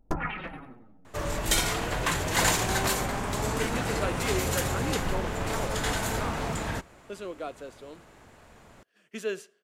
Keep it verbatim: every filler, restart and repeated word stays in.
Listen to what God says to him. He says,